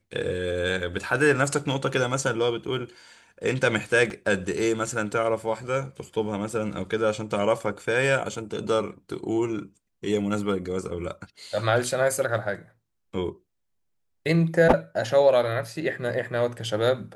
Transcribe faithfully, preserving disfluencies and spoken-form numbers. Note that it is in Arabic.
آه، بتحدد لنفسك نقطة كده مثلا، اللي هو بتقول انت محتاج قد ايه مثلا تعرف واحدة تخطبها مثلا او كده، عشان تعرفها كفاية عشان تقدر تقول هي مناسبة للجواز او لا. طب معلش انا عايز اسالك على حاجه. أوه. امتى اشاور على نفسي؟ احنا احنا وقت كشباب